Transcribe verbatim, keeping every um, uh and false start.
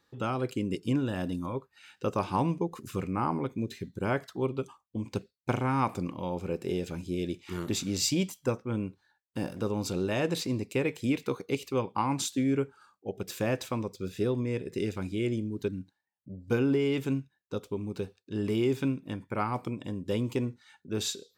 Dadelijk in de inleiding ook, dat het handboek voornamelijk moet gebruikt worden om te praten over het evangelie. Ja. Dus je ziet dat, we, eh, dat onze leiders in de kerk hier toch echt wel aansturen op het feit van dat we veel meer het evangelie moeten beleven, dat we moeten leven en praten en denken. Dus